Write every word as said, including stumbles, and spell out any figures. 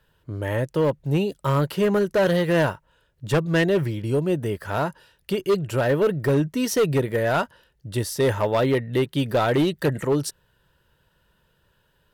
मैं तो अपनी आँखें मलता रह गया जब मैंने वीडियो में देखा कि एक ड्राइवर गलती से गिर गया जिससे हवाई अड्डे की गाड़ी कंट्रोल